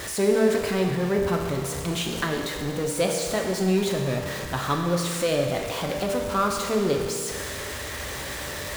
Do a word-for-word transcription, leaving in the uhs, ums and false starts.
soon overcame her repugnance, and she ate, with a zest that was new to her, the humblest fare that had ever passed her lips.